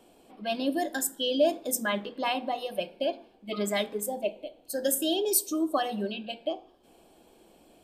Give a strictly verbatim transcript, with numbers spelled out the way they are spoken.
Whenever a scalar is multiplied by a vector, the result is a vector. So the same is true for a unit vector.